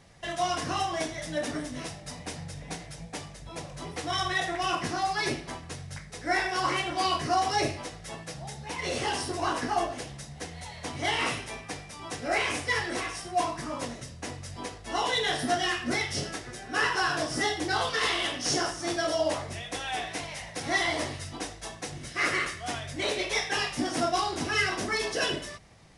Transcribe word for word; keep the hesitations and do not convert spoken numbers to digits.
Had to walk Holy getting the Brenda. Mom had to walk Holy. Grandma had to walk Holy. Old Betty has to walk Holy. Yeah. The rest of them has to walk holy. Holiness without which, my Bible said, no man shall see the Lord. Hey. Need to get back to some old time preaching.